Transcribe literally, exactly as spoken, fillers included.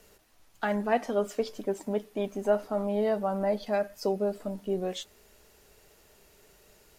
Ein weiteres wichtiges Mitglied dieser Familie war Melchior Zobel von Giebelstadt.